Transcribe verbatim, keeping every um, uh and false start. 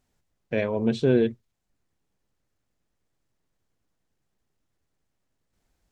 对，我们是